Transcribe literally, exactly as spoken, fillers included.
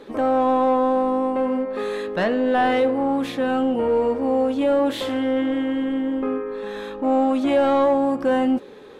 动，本来无生无有时，无有根。